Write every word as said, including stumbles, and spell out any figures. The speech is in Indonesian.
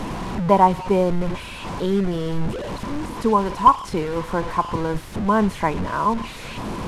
that I've been aiming to want to talk to for a couple of months right now.